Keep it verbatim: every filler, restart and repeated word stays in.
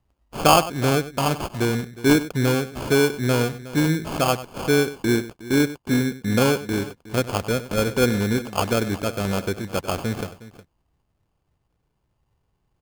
Start no start dun ut no se no un start se ut ut u no ut het hatte er minut agar bisa kana tetu tapasen sa